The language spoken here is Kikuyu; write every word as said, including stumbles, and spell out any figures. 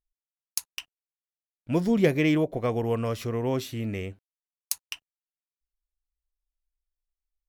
Mũthuri agĩrĩirwo kũgagũrwo na ũcũrũ rũcinĩ.